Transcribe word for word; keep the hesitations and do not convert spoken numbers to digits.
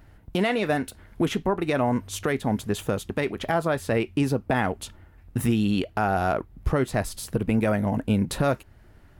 In any event, we should probably get on straight on to this first debate, which, as I say, is about the uh, protests that have been going on in Turkey.